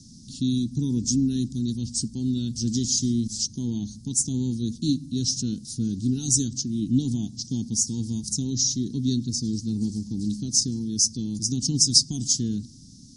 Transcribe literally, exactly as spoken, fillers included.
prorodzinnej, ponieważ przypomnę, że dzieci w szkołach podstawowych i jeszcze w gimnazjach, czyli nowa szkoła podstawowa, w całości objęte są już darmową komunikacją. Jest to znaczące wsparcie